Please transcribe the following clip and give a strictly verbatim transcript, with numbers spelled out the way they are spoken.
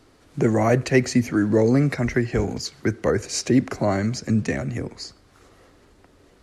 The ride takes you through rolling country hills with both steep climbs and downhills.